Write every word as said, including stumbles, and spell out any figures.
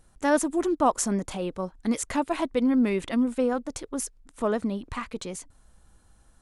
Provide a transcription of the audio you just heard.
There was a wooden box on the table, and its cover had been removed and revealed that it was full of neat packages.